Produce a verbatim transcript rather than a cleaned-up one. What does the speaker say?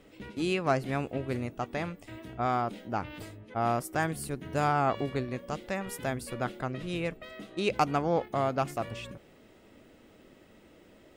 И возьмем угольный тотем. А, да. А, ставим сюда угольный тотем, ставим сюда конвейер. И одного а, достаточно.